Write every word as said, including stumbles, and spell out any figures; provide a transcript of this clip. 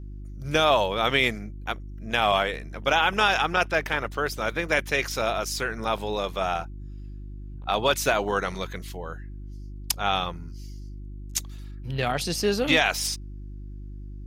No, I mean, I'm, no, I. But I'm not. I'm not that kind of person. I think that takes a, a certain level of. Uh, uh, what's that word I'm looking for? Um, Narcissism. Yes.